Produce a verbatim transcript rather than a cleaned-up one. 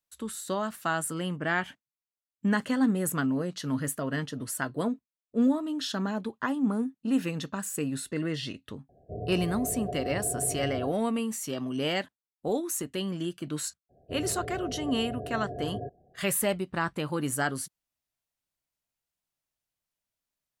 rosto só a faz lembrar. Naquela mesma noite, no restaurante do saguão, um homem chamado Ayman lhe vende passeios pelo Egito. Ele não se interessa se ela é homem, se é mulher ou se tem líquidos. Ele só quer o dinheiro que ela tem, recebe para aterrorizar os